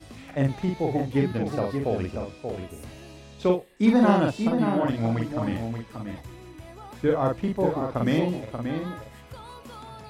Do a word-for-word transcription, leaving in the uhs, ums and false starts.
and people who give themselves fully to. So even on a Sunday morning when we come in, when we come in, there are people who come in, come in.